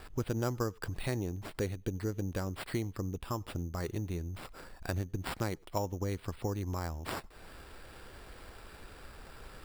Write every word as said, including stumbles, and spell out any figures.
With a number of companions, they had been driven downstream from the Thompson by Indians, and had been sniped all the way for forty miles.